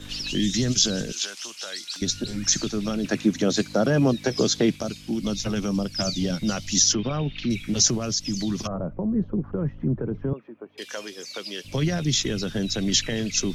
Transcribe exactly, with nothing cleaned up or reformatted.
Wiem, że, że tutaj jest przygotowywany taki wniosek na remont tego skateparku nad Zalewem Arkadia, napis Suwałki na suwalskich bulwarach. Pomysłów dość interesujących, to ciekawych, jak pewnie pojawi się. Ja zachęcam mieszkańców